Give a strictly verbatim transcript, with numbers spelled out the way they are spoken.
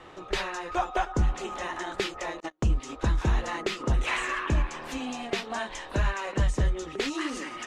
Papakita ang kita na hindi pangkaraniwan. Sa akin, firma, para sa nuling.